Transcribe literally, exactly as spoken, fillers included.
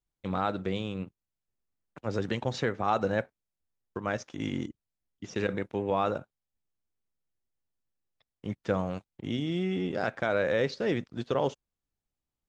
queimado, bem, uma cidade bem conservada, né? Por mais que, que seja bem povoada. Então, e, ah, cara, é isso aí. Litoral